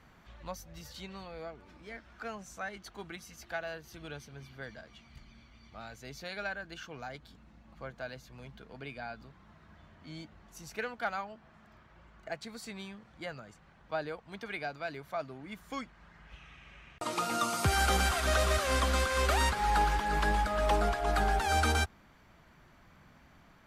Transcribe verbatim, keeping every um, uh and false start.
Nosso destino ia cansar e descobrir se esse cara era de segurança mesmo de verdade. Mas é isso aí, galera. Deixa o like, fortalece muito. Obrigado. E se inscreva no canal, ativa o sininho e é nóis. Valeu, muito obrigado, valeu, falou e fui!